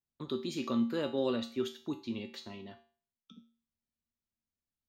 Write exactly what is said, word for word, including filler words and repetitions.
Antud isik on tõepoolest just Putini eksnaine.